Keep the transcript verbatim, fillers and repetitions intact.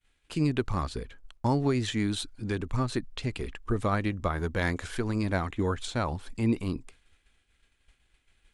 Key deposit. Always use the deposit ticket provided by the bank, filling it out yourself in ink.